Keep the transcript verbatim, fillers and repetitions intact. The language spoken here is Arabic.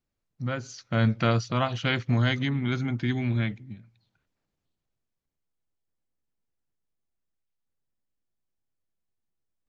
بس فانت الصراحة شايف مهاجم لازم تجيبه مهاجم يعني.